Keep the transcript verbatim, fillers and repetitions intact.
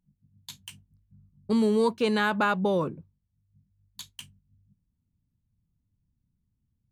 ụmụ nwoke na-agba bọọlụ